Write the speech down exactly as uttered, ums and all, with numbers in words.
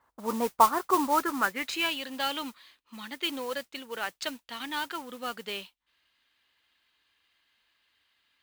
உன்னை பார்க்கும்போது மகிழ்ச்சியா இருந்தாலும் மனதின் ஓரத்தில் ஒரு அச்சம் தானாக உருவாகுதே.